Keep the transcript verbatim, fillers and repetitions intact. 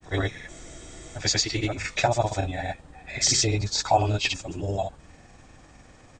University of California, exceeds college for law.